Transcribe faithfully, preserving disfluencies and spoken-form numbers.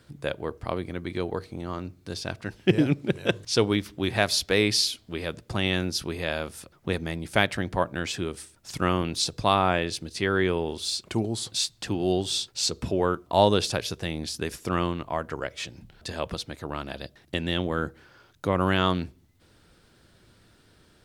that we're probably going to be go working on this afternoon. Yeah, yeah. So we've we have space, we have the plans, we have we have manufacturing partners who have thrown supplies, materials, tools, s- tools, support, all those types of things. They've thrown our direction to help us make a run at it, and then we're going around